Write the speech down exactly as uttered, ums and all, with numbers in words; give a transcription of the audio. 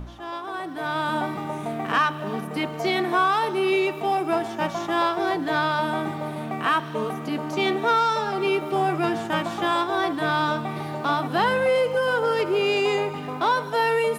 Apples dipped in honey for Rosh Hashanah. Apples dipped in honey for Rosh Hashanah. A very good year, a very